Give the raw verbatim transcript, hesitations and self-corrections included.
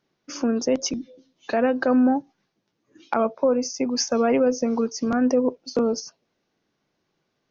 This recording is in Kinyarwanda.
gifunze kigaragamo abapolisi gusa bari bazengurutse impande zose.